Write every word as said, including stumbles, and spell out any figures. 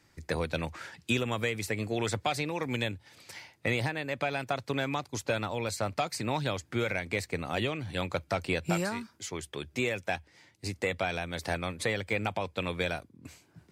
sitten hoitanut Ilmaveivistäkin kuuluisa Pasi Nurminen. Eli hänen epäillään tarttuneen matkustajana ollessaan taksin ohjauspyörään kesken ajon, jonka takia taksi ja. suistui tieltä. Ja sitten epäillään myös, että hän on sen jälkeen napauttanut vielä